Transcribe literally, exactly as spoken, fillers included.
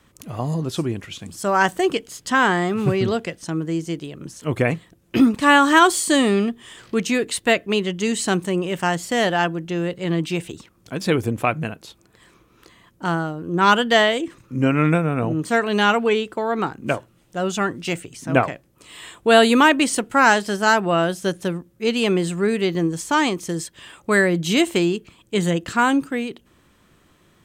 Oh, this will be interesting. So I think it's time we look at some of these idioms. Okay. Kyle, how soon would you expect me to do something if I said I would do it in a jiffy? I'd say within five minutes. Uh, not a day. No, no, no, no, no. And certainly not a week or a month. No. Those aren't jiffies. Okay. No. Well, you might be surprised, as I was, that the idiom is rooted in the sciences, where a jiffy is a concrete